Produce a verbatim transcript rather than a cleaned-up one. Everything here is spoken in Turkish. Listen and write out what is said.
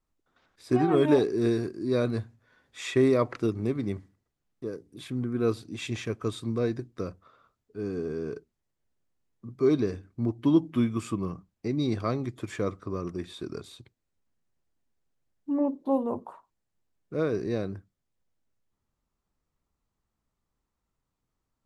Senin öyle Yani e, yani şey yaptığın ne bileyim. Ya şimdi biraz işin şakasındaydık da e, böyle mutluluk duygusunu en iyi hangi tür şarkılarda hissedersin? mutluluk. Evet yani